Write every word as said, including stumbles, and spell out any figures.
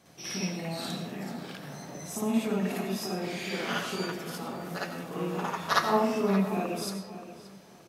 came down there. Some showing the other side here, I'm sure it's not really. All showing feathers.